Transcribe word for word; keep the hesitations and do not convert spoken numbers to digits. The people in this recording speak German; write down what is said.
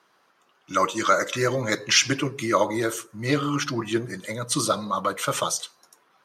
Laut ihrer Erklärung hätten Schmidt und Georgiew mehrere Studien in enger Zusammenarbeit verfasst.